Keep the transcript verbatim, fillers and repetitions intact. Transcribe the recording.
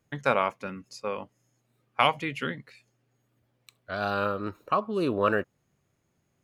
drink that often. So, how often do you drink? Um, probably one or